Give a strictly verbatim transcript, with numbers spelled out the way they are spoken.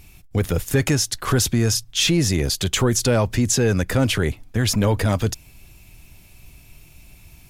With the thickest, crispiest, cheesiest Detroit-style pizza in the country, there's no competition.